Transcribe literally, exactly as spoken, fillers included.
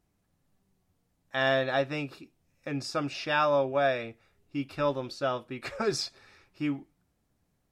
And I think in some shallow way, he killed himself because he